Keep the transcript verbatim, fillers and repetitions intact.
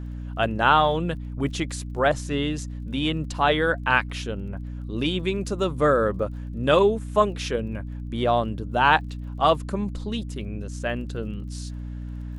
a noun which expresses the entire action, leaving to the verb no function beyond that of completing the sentence.